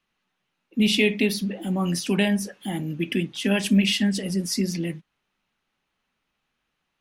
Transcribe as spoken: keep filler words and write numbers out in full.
Initiatives among students and between church missions agencies led